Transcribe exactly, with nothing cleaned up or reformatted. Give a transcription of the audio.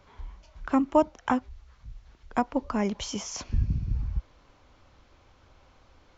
компот апокалипсис